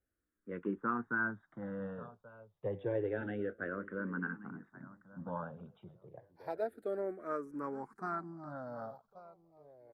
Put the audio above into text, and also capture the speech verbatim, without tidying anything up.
Y quizás که در جای دیگر نیده پیدا کردن من نتونستم با هیچ چیز دیگر. هدفتانم از نواختن